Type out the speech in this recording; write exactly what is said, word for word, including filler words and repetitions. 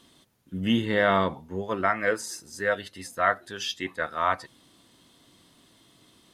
Wie Herr Bourlanges sehr richtig sagte, steht der Rat